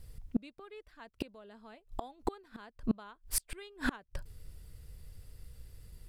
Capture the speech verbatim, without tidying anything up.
বিপরীত হাতকে বলা হয় অঙ্কন হাত বা স্ট্রিং হাত।